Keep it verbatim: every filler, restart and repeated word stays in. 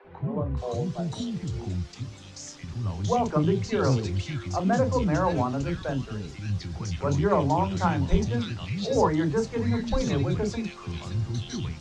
Welcome to Curaleaf, a medical marijuana dispensary. Whether you're a long-time patient or you're just getting acquainted with this,